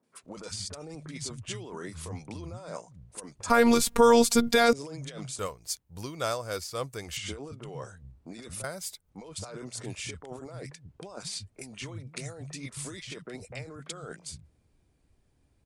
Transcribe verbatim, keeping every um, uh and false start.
with a stunning piece of jewelry from Blue Nile. From timeless pearls to dazzling gemstones, Blue Nile has something she'll adore. Need it fast? Most items can ship overnight. Plus, enjoy guaranteed free shipping and returns.